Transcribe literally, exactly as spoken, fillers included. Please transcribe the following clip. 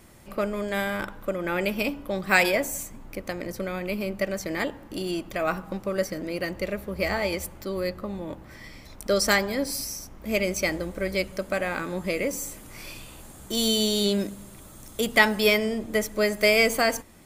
con una, con una O N G, con Hayas, que también es una O N G internacional y trabaja con población migrante y refugiada. Ahí estuve como dos años gerenciando un proyecto para mujeres y, y también después de esa